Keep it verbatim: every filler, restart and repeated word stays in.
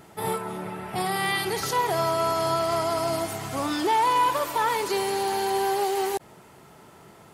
And the shadows will never find you.